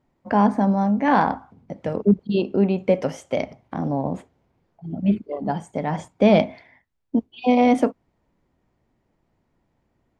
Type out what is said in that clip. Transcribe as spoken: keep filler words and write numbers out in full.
お母様が、えっと、売り売り手として、あの、あの、店を出してらして、ん、で、そ